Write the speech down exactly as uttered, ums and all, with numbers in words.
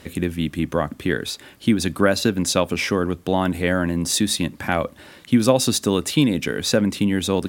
Executive V P Brock Pierce. He was aggressive and self-assured with blonde hair and an insouciant pout. He was also still a teenager, seventeen years old,